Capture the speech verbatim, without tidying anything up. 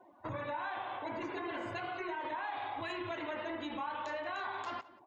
हो जाए, जिसके अंदर शक्ति आ जाए, वही परिवर्तन की बात करेगा।